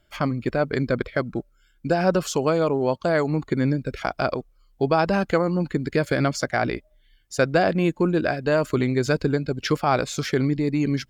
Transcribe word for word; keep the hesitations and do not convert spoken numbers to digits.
صفحة من كتاب انت بتحبه. ده هدف صغير وواقعي وممكن ان انت تحققه، وبعدها كمان ممكن تكافئ نفسك عليه. صدقني كل الأهداف والإنجازات اللي انت بتشوفها على السوشيال ميديا دي مش